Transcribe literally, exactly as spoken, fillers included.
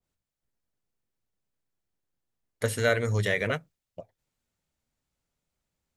दस हजार में हो जाएगा ना?